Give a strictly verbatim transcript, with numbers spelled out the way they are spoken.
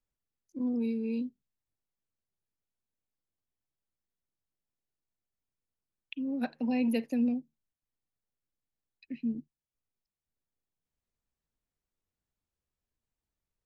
Oui, oui. Ouais, ouais, exactement. Mhm.